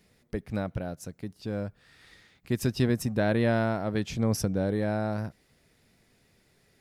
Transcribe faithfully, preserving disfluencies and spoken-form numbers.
pekná práca. Keď, keď sa tie veci daria a väčšinou sa daria,